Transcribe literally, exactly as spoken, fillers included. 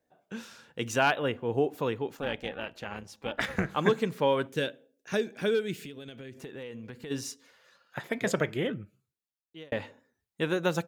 Exactly. Well, hopefully, hopefully I get that chance. But I'm looking forward to it. How how are we feeling about it then? Because I think it's a big game. Yeah, yeah. There's a